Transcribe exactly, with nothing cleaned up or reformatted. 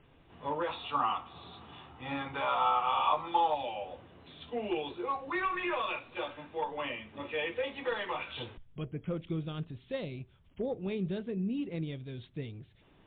restaurants, and uh, a mall, schools. We don't need all that stuff in Fort Wayne, okay? Thank you very much. But the coach goes on to say Fort Wayne doesn't need any of those things.